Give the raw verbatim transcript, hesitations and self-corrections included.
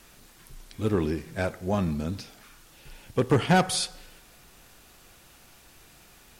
literally at one-ment, but perhaps